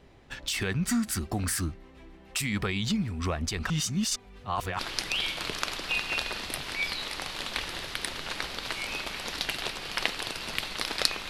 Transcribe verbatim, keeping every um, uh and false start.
全资子公司，具备应用软件开信息阿飞啊。